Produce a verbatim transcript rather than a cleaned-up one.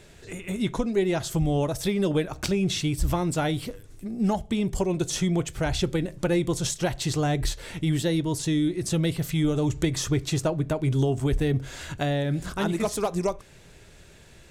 You couldn't really ask for more. A three nil win, a clean sheet. Van Dijk not being put under too much pressure, but, but able to stretch his legs. He was able to to make a few of those big switches that we that we love with him. Um, and and he got to that.